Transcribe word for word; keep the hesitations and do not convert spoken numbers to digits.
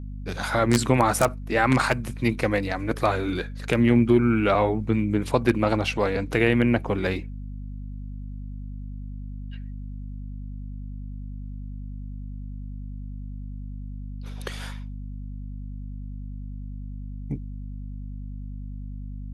خميس جمعة سبت يا عم، حد اتنين كمان يا عم، نطلع ال- الكام يوم دول، او بن- بنفضي دماغنا شوية. انت جاي منك ولا ايه؟